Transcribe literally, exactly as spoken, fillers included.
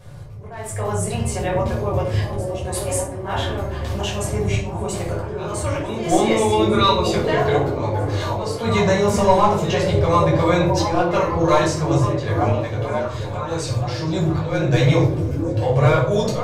Уральского зрителя. Вот такой вот послужной список нашего, нашего следующего гостя. У нас уже он, он играл во всех трех командах. У нас в студии Данил Салаватов, участник команды КВН «Театр Уральского зрителя», команды, которая нравилась в нашу лигу КВН. Данил, доброе утро!